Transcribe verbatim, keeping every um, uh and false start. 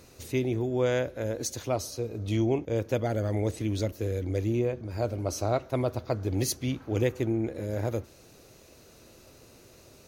الثاني هو استخلاص الديون تابعنا مع ممثلي وزارة المالية هذا المسار، تم تقدم نسبي ولكن هذا